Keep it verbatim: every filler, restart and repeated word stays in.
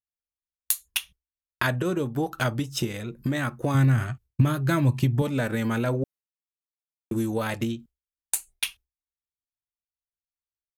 Adodo bok abichel me akwana ma gamo kibod la rema la wi wadi.